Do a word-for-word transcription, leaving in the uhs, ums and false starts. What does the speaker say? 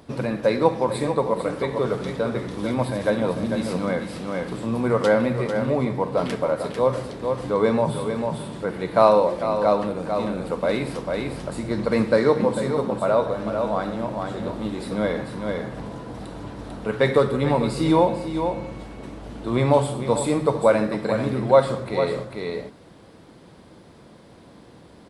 Un treinta y dos por ciento con respecto de los visitantes que tuvimos en el año dos mil diecinueve. Es un número realmente muy importante para el sector. Lo vemos, lo vemos reflejado en cada uno de los destinos de nuestro país, país. Así que el treinta y dos por ciento comparado con el mismo año, año dos mil diecinueve. Respecto al turismo masivo, tuvimos doscientos cuarenta y tres mil uruguayos que, que